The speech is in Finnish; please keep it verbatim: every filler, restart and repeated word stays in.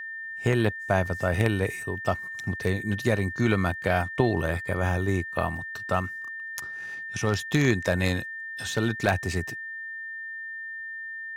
hellepäivä tai helleilta, mutta ei nyt järin kylmäkään, tuulee ehkä vähän liikaa, mutta tota, jos olisi tyyntä, niin jos sä nyt lähtisit